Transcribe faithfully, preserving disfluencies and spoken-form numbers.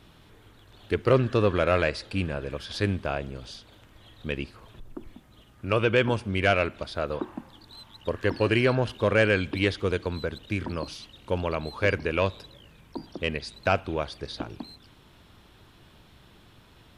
que pronto doblará la esquina de los sesenta años, me dijo. No debemos mirar al pasado, porque podríamos correr el riesgo de convertirnos, como la mujer de Lot, en estatuas de sal.